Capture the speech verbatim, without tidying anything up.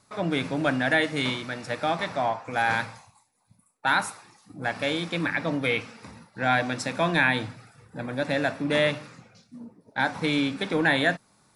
Công việc của mình ở đây thì mình sẽ có cái cột là task, là cái cái mã công việc, rồi mình sẽ có ngày là mình có thể là today. À, thì cái chỗ này á,